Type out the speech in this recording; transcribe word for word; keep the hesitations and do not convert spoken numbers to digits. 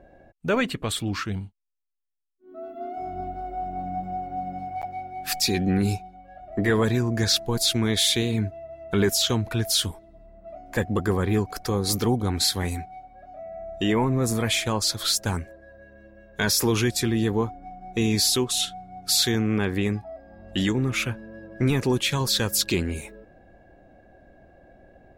Давайте послушаем. В те дни говорил Господь с Моисеем лицом к лицу, как бы говорил кто с другом своим. И он возвращался в стан. А служитель его, Иисус, сын Навин, юноша, не отлучался от скинии.